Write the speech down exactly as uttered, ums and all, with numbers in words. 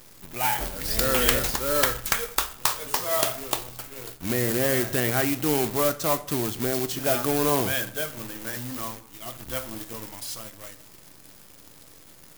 Black. Yes, sir. Yes, sir. Yes, sir. Man, everything. How you doing, bro? Talk to us, man. What you got going on? Man, definitely, man. You know, y'all can definitely go to my site right